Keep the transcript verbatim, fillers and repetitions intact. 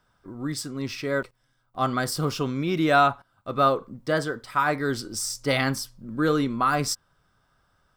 recently shared on my social media about Desert Tiger's stance, really my